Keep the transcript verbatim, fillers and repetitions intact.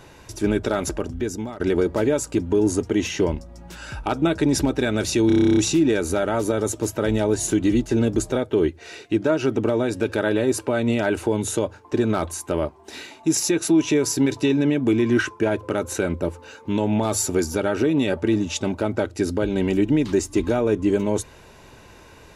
Транспорт без марлевой повязки был запрещен. Однако, несмотря на все усилия, зараза распространялась с удивительной быстротой и даже добралась до короля Испании Альфонсо тринадцатого. Из всех случаев смертельными были лишь пять процентов, но массовость заражения при личном контакте с больными людьми достигала девяноста процентов.